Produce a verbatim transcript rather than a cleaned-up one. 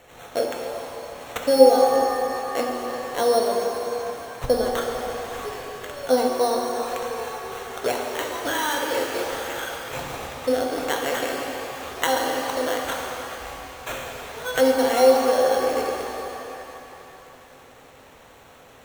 Two, eleven, too much. Okay, four. Yeah. Wow, okay, okay. Too much, too much, okay. Eleven, too much. I'm sorry.